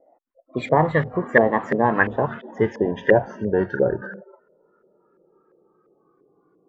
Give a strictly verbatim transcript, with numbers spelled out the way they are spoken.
Die spanische Futsal-Nationalmannschaft zählt zu den stärksten weltweit.